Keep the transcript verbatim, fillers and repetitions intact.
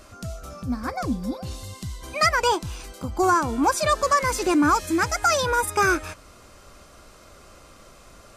なのに？なので、ここは面白小話で間をつなぐと言いますか。